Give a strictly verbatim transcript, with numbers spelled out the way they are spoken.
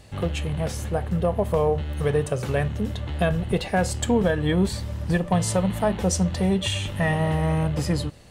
chain has slackened off or whether it has lengthened, and it has two values, zero point seven five percentage, and this is